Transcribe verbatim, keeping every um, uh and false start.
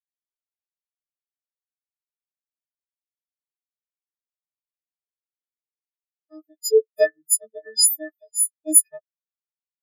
Altitude difference of the Earth's surface is